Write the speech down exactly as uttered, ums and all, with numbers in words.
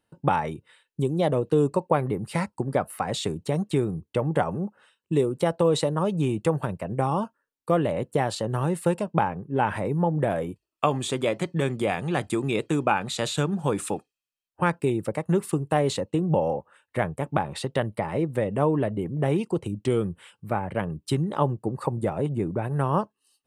thất bại, những nhà đầu tư có quan điểm khác cũng gặp phải sự chán chường, trống rỗng. Liệu cha tôi sẽ nói gì trong hoàn cảnh đó? Có lẽ cha sẽ nói với các bạn là hãy mong đợi. Ông sẽ giải thích đơn giản là chủ nghĩa tư bản sẽ sớm hồi phục. Hoa Kỳ và các nước phương Tây sẽ tiến bộ, rằng các bạn sẽ tranh cãi về đâu là điểm đáy của thị trường và rằng chính ông cũng không giỏi dự đoán nó.